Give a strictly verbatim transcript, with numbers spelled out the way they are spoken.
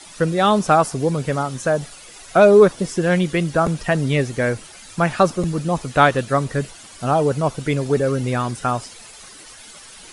From the almshouse a woman came out and said, "Oh, if this had only been done ten years ago, my husband would not have died a drunkard, and I would not have been a widow in the almshouse."